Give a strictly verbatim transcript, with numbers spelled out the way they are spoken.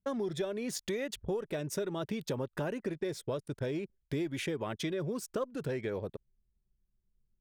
પૂનમ મુરજાની stage four કેન્સરમાંથી ચમત્કારિક રીતે સ્વસ્થ થઈ તે વિશે વાંચીને હું સ્તબ્ધ થઈ ગયો હતો.